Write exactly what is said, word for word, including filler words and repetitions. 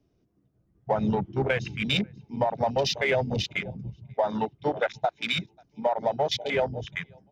Quan l'octubre és finit, mor la mosca i el mosquit. Quan l'octubre està finit, mor la mosca i el mosquit.